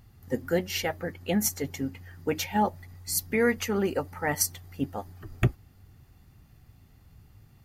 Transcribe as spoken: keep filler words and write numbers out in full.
the Good Shepherd Institute, which helped spiritually oppressed people.